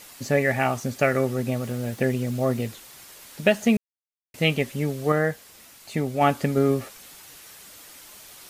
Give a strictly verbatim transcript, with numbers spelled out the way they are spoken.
sell your house and start over again with another thirty-year mortgage. The best thing I think if you were to want to move